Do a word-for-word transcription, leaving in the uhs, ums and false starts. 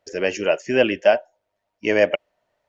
d'haver jurat fidelitat i haver